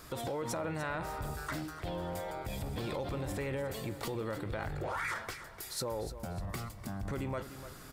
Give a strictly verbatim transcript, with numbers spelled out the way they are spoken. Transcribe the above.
The forward side in half, when you open the fader, you pull the record back. So pretty much